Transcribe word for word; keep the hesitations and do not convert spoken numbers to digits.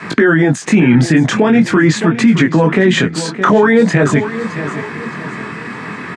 experienced teams in twenty-three strategic locations. Corient has a